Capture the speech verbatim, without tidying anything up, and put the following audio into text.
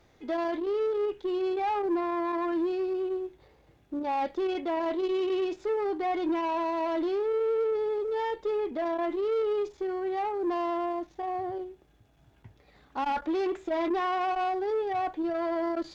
Daryk jaunoji, neatidarysiu berneli, neatidarysiu jaunasai. Aplink senelį apjos